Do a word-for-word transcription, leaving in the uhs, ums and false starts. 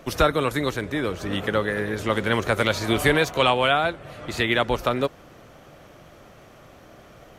Gustar con los cinco sentidos y creo que es lo que tenemos que hacer las instituciones, colaborar y seguir apostando.